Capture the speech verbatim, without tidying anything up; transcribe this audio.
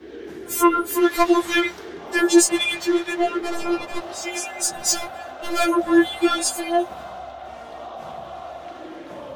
For, for a couple of them, they're just getting into it. They've only been through it a couple seasons, and so no matter where you guys fall,